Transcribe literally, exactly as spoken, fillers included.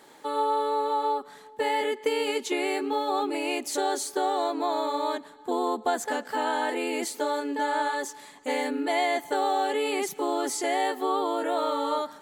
Περτίτσι μου μητσοστόμων που πας κακάριστοντας εμεθωρίς που σε βουρώ.